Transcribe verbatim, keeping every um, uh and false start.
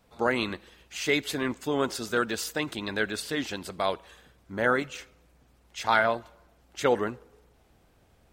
brain shapes and influences their dis- thinking and their decisions about marriage, child, children.